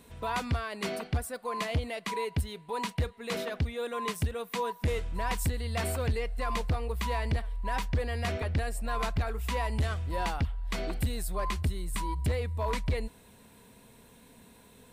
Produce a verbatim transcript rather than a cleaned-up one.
Bamani tipase kona ina kreti Bondi teplesha kuyolo ni zero four three Nachili la solete ya mukango fiana Nafpena naka dance na wakalu fiana Yeah, it is what it is Day pa weekend